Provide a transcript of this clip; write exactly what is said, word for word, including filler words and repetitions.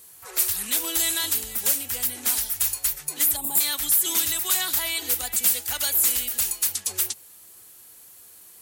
Samaya busu le boya haile batho le khabatsibi